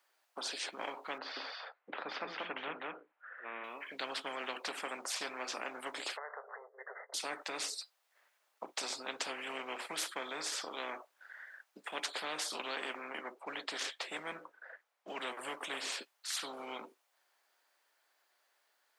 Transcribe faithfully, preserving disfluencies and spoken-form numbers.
Was ich auch ganz interessant finde. Mhm. Und da muss man halt auch differenzieren, was einen wirklich weiterbringt, wie du schon sagtest. Ob das ein Interview über Fußball ist oder ein Podcast oder eben über politische Themen oder wirklich zu